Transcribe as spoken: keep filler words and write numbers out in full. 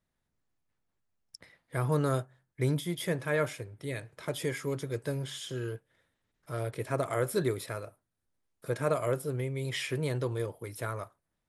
然后呢，邻居劝他要省电，他却说这个灯是呃给他的儿子留下的，可他的儿子明明十年都没有回家了。